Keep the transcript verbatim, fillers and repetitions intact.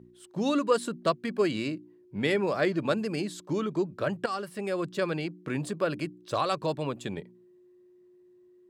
School bus తప్పిపోయి, మేము ఐదు మందిమి స్కూలుకు గంట ఆలస్యంగా వచ్చామని ప్రిన్సిపాల్కి చాలా కోపమొచ్చింది.